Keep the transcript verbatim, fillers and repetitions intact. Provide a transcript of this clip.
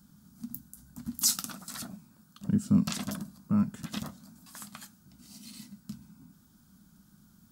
Move that back.